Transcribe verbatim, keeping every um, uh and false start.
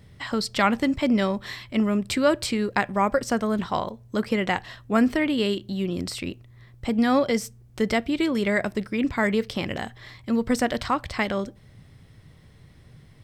host Jonathan Penneau in room two oh two at Robert Sutherland Hall, located at one thirty-eight Union Street. Penneau is the deputy leader of the Green Party of Canada and will present a talk titled